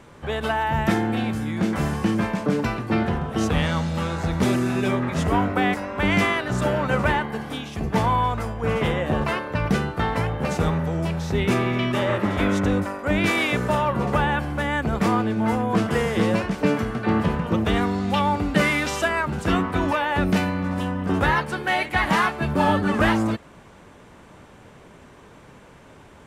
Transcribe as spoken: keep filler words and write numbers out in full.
Bit like me and you. Sam was a good-looking, strong-backed man. It's only right that he should wanna win. Some folks say that he used to pray for a wife and a honeymoon bed. But then one day Sam took a wife, about to make her happy for the rest of